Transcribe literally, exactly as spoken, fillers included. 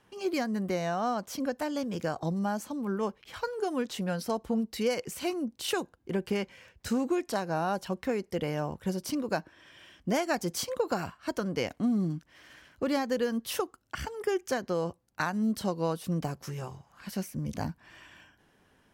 생일이었는데요. 친구 딸내미가 엄마 선물로 현금을 주면서 봉투에 생축 이렇게 두 글자가 적혀 있더래요. 그래서 친구가 내가 제 친구가 하던데 음 우리 아들은 축 한 글자도 안 적어준다고요 하셨습니다.